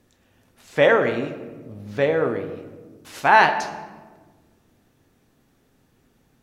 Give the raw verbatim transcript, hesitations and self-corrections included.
Very, very fat.